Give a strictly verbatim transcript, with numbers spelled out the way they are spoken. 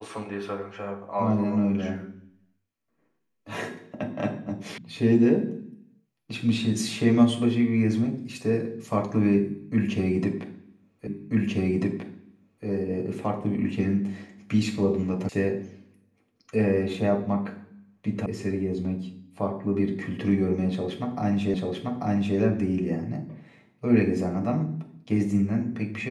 olsun diye söylemiş abi. Aynen Ağzından öyle. düşüyor. Şeyde şimdi şey, Şeyma Subaşı gibi gezmek işte farklı bir ülkeye gidip ülkeye gidip e, farklı bir ülkenin beach club'ında ta- işte e, şey yapmak, bir ta- eseri gezmek, farklı bir kültürü görmeye çalışmak, aynı şeye çalışmak aynı şeyler değil yani. Öyle gezen adam gezdiğinden pek bir şey